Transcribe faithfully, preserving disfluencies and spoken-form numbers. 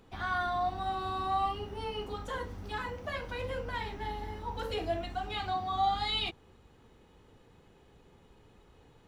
เอามึงกูจัดงานแต่งไปถึงไหนแล้วกูเสียเงินไปตั้งเยอะนะเว้ย